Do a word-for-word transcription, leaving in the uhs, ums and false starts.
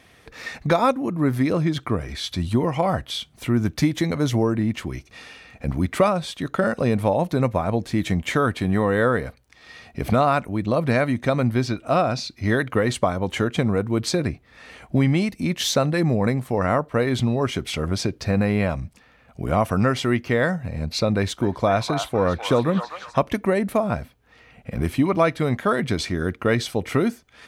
God would reveal His grace to your hearts through the teaching of His Word each week, and we trust you're currently involved in a Bible-teaching church in your area. If not, we'd love to have you come and visit us here at Grace Bible Church in Redwood City. We meet each Sunday morning for our praise and worship service at ten a.m. We offer nursery care and Sunday school classes for our children up to grade five. And if you would like to encourage us here at Graceful Truth,